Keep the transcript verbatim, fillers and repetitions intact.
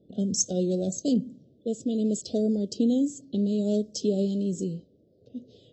um, spell your last name. Yes, my name is Tara Martinez, M A R T I N E Z. Okay.